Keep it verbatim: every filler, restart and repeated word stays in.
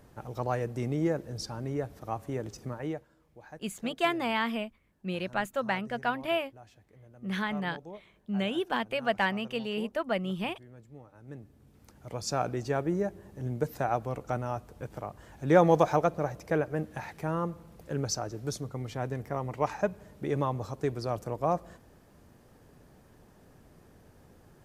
القضايا الدينية الإنسانية الثقافية الاجتماعية. इसमें क्या नया है? मेरे पास तो बैंक अकाउंट है। ना ना, नई बातें बताने के लिए ही तो बनी है। الرسائل الإيجابية اللي نبثها عبر قناة إثراء. اليوم موضوع حلقتنا راح يتكلم عن أحكام المساجد. باسمكم مشاهدينا الكرام نرحب بإمام وخطيب وزارة الأوقاف